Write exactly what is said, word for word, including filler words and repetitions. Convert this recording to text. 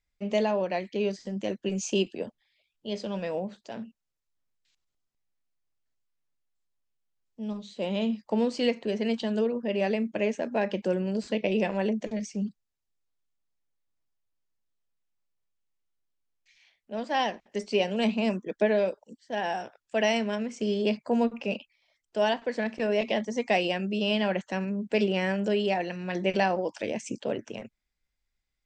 laboral que yo sentí al principio y eso no me gusta. No sé, es como si le estuviesen echando brujería a la empresa para que todo el mundo se caiga mal entre sí. No, o sea, te estoy dando un ejemplo, pero, o sea, fuera de mame, sí, es como que todas las personas que veía que antes se caían bien, ahora están peleando y hablan mal de la otra y así todo el tiempo.